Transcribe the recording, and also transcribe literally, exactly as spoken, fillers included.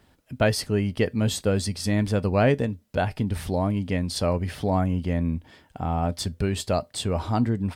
basically you get most of those exams out of the way, then back into flying again. So I'll be flying again uh, to boost up to one hundred